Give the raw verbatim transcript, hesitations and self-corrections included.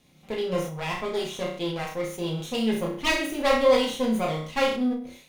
is rapidly shifting as we're seeing changes in privacy regulations that are tightened,